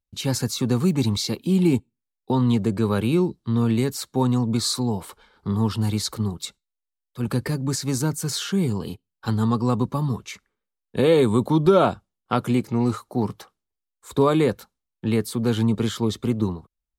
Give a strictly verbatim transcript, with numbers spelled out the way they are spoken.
Сейчас отсюда выберемся или...» Он не договорил, но Лец понял без слов. Нужно рискнуть. Только как бы связаться с Шейлой? Она могла бы помочь. «Эй, вы куда?» — окликнул их Курт. «В туалет». Лецу даже не пришлось придумывать.